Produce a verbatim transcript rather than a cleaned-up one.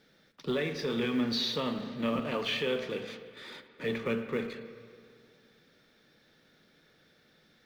Later, Luhmann's son, Noah L. Shirtliff, made red brick.